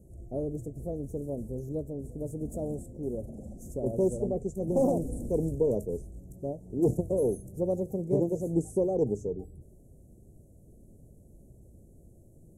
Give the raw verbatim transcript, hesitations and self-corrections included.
Ale robisz taki fajny czerwony, to źle to chyba sobie całą skórę z ciała. To jest chyba jakieś nawiązanie z Termit Boya też. No? Wow. Zobacz jak ten gest... Wyglądasz jakbyś z Solary wyszedł.